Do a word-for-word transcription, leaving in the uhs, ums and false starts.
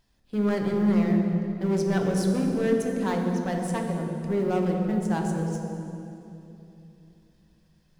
He went in there, and was met with sweet words and kindness by the second of the three lovely princesses.